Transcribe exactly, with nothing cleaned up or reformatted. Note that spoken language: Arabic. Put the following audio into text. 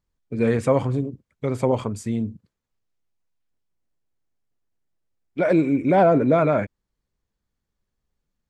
زي سبعة وخمسين كده سبعة وخمسين. لا لا لا لا لا.